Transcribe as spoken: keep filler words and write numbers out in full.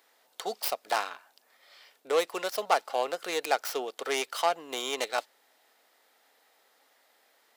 ทุกสัปดาห์โดยคุณสมบัติของนักเรียนหลักสูตรรีคอนนี้นะครับ